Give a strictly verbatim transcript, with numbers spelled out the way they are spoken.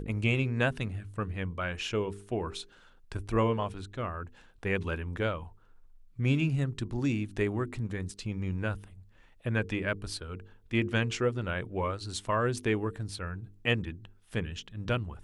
and gaining nothing from him by a show of force to throw him off his guard, they had let him go, meaning him to believe they were convinced he knew nothing, and that the episode, the adventure of the night, was, as far as they were concerned, ended, finished, and done with.